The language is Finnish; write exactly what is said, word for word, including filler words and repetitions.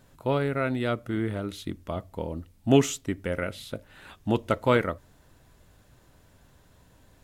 koiran ja pyyhälsi pakoon, musti perässä, mutta koira